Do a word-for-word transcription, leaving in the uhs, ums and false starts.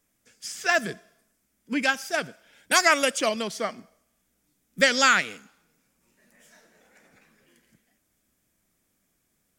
Seven. We got seven. Now I got to let y'all know something. They're lying.